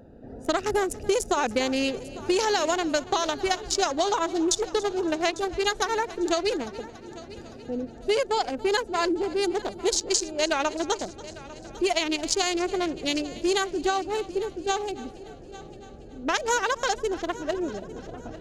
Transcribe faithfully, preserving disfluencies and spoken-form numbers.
صراحةً كتير صعب يعني في هلأ وأنا باطّالع في أشياء والله العظيم مش مكتوبة بالهيك وفي ناس على العكس مجاوبينها، يعني في ض في ناس بعد مجاوبين غلط مش إشي إله علاقة بالضبط، في يعني أشياء يعني مثلًا يعني في ناس تجاوب هيك وفي ناس تجاوب هيك، مع إنها علاقة الأسئلة صراحة بالأجوبة.